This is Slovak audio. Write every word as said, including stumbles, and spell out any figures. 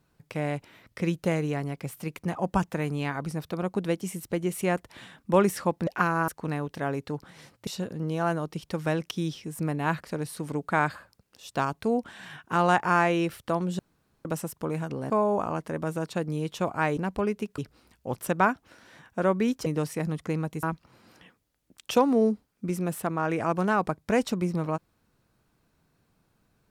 nejaké kritéria, nejaké striktné opatrenia, aby sme v tom roku dvetisícpäťdesiat boli schopní a neutralitu. Nie len o týchto veľkých zmenách, ktoré sú v rukách štátu, ale aj v tom, že treba sa spoliehať len, ale treba začať niečo aj na politiky od seba robiť, dosiahnuť klimatické. Čomu by sme sa mali, alebo naopak, prečo by sme vlastne